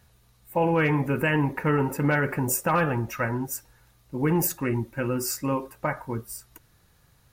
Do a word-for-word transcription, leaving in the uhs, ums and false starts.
Following the then current American styling trends, the windscreen pillars sloped backwards.